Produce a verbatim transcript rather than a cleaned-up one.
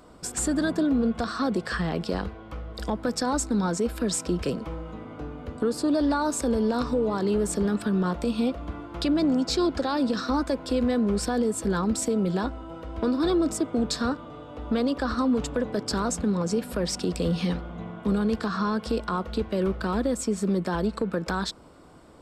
सिदरतुल मुंतहा दिखाया गया और पचास नमाजें फ़र्ज़ की गईं। रसूलुल्लाह सल्लल्लाहु अलैहि वसल्लम फरमाते हैं कि मैं नीचे उतरा यहाँ तक कि मैं मूसा अलैहिस्सलाम से मिला। उन्होंने मुझसे पूछा, मैंने कहा मुझ पर पचास नमाजें फ़र्ज़ की गई हैं। उन्होंने कहा कि आपके पैरोकार ऐसी जिम्मेदारी को बर्दाश्त